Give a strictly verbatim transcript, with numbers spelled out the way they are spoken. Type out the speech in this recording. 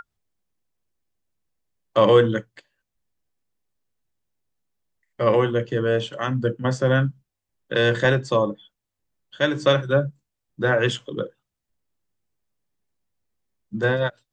اقول لك اقول لك يا باشا، عندك مثلا آه، خالد صالح. خالد صالح ده ده عشق بقى. ده